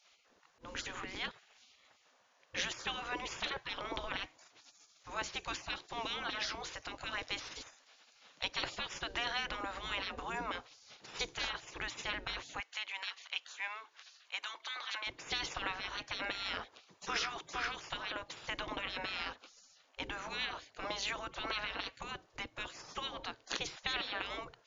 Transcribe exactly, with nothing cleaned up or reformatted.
Donc je vais vous le dire. Je suis revenue seule par l'endroit. Voici qu'au soir tombant, la joue s'est encore épaissie, et qu'à force d'errer dans le vent et la brume, s'y taire sous le ciel bas fouetté d'une âpre écume, et d'entendre à mes pieds sur le verre amer, toujours, toujours sera l'obsédant de la mer, et de voir, quand mes yeux retournés vers la côte, des peurs sourdes, crispées les langues,